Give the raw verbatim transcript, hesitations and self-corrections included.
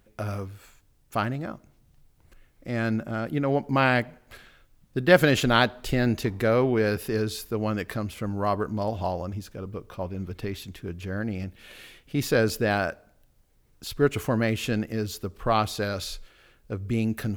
of finding out. And, uh, you know, my the definition I tend to go with is the one that comes from Robert Mulholland. He's got a book called Invitation to a Journey. And he says that spiritual formation is the process of being con-